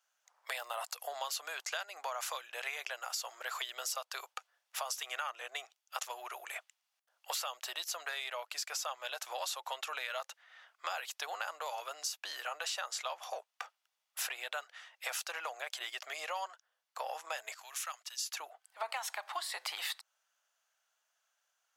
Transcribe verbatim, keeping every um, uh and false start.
menar att om man som utlänning bara följde reglerna som regimen satte upp fanns det ingen anledning att vara orolig. Och samtidigt som det irakiska samhället var så kontrollerat märkte hon ändå av en spirande känsla av hopp. Freden efter det långa kriget med Iran gav människor framtidstro. Det var ganska positivt.